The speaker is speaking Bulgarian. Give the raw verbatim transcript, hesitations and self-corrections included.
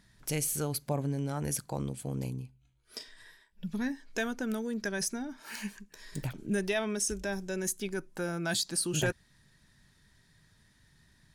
процес за оспорване на незаконно уволнение. Добре, темата е много интересна. Да. Надяваме се да, да не стигат а, нашите слушатели. Да.